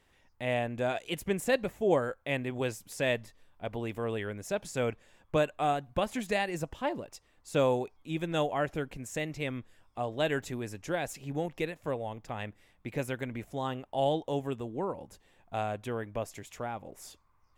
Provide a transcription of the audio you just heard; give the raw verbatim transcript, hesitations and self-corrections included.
And uh, it's been said before, and it was said, I believe, earlier in this episode, but uh, Buster's dad is a pilot. So even though Arthur can send him a letter to his address, he won't get it for a long time because they're going to be flying all over the world uh, during Buster's travels.